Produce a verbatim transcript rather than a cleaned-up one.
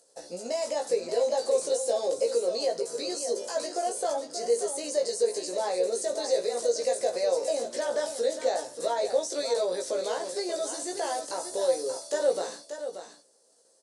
Mega Feirão da Construção. Economia do piso à decoração. De dezesseis a dezoito de maio no Centro de Eventos de Cascavel. Entrada franca. Vai construir ou reformar? Venha nos visitar. Apoio Tarobá. Tarobá.